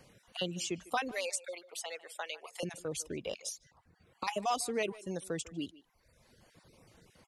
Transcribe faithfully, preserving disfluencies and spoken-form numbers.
and you should fundraise thirty percent of your funding within the first three days. I have also read within the first week.